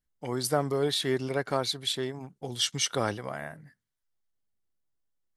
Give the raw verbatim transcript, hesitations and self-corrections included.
O yüzden böyle şehirlere karşı bir şeyim oluşmuş galiba yani.